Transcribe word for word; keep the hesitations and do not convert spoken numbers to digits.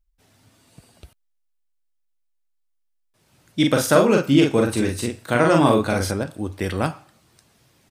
இப்போ ஸ்டவ்வில் தீயை குறைச்சி வச்சு கடலை மாவு கரைசலை ஊற்றிடலாம்.